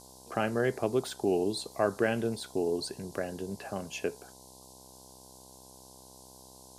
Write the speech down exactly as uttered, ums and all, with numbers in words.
Primary public schools are Brandon Schools in Brandon Township.